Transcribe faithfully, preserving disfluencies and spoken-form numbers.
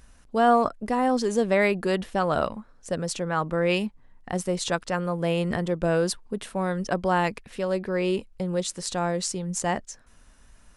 "Well, Giles is a very good fellow," said Mister Melbury, as they struck down the lane under boughs which formed a black filigree in which the stars seemed set.